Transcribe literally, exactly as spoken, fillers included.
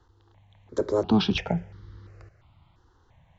Это платошечка.